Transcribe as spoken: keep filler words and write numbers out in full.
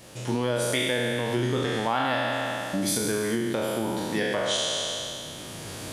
ponuja spet eno veliko tekmovanje. Mislim, da Utah Hood je pač